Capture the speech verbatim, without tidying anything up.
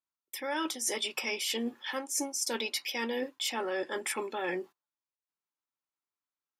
Throughout his education, Hansen studied piano, cello and trombone.